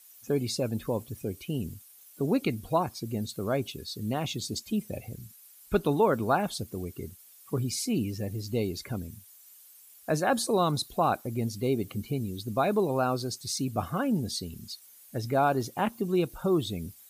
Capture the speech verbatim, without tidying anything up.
thirty-seven, twelve to thirteen. The wicked plots against the righteous and gnashes his teeth at him. But the Lord laughs at the wicked, for he sees that his day is coming. As Absalom's plot against David continues, the Bible allows us to see behind the scenes as God is actively opposing